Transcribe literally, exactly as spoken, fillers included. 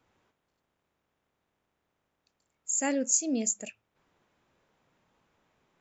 салют семестр